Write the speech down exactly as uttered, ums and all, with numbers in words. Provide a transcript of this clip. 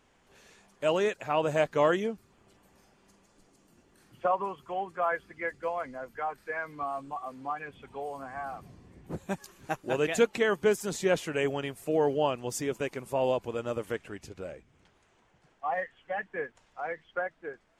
Elliot, how the heck are you? Tell those gold guys to get going. I've got them uh, minus a goal and a half. Well, they okay. took care of business yesterday, winning four one. We'll see if they can follow up with another victory today. I expect it. I expect it.